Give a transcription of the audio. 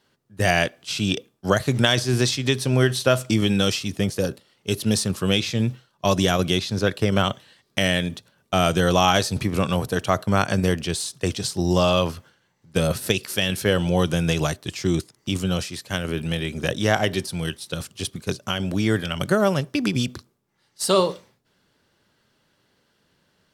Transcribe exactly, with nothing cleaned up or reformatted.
that she recognizes that she did some weird stuff, even though she thinks that it's misinformation, all the allegations that came out, and uh, they're lies and people don't know what they're talking about. And they're just, they just love the fake fanfare more than they like the truth, even though she's kind of admitting that, yeah, I did some weird stuff just because I'm weird and I'm a girl and beep, beep, beep. So